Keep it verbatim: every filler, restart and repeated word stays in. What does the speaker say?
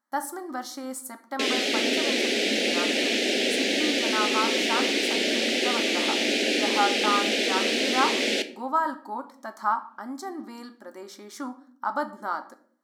तस्मिन् वर्षे सेप्टेम्बर् पञ्चविंशतिदिनाङ्के सिद्धिजनाः शान्तिसन्धिं कृतवन्तः, यः तान् जाञ्जीरा, गोवाल्कोट् तथा अञ्जन्वेल् प्रदेशेषु अबध्नात्।